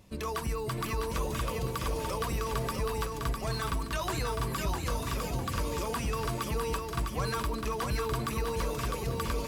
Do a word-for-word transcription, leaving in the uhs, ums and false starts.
Do yo yo yo yo do yo yo yo wana do yo yo yo do yo yo yo wana do yo yo yo